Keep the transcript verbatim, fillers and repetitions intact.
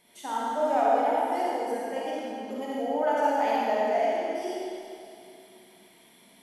शांत हो जाओगे ना, फिर हो सकता है कि तुम्हें थोड़ा सा टाइम लग जाए, क्योंकि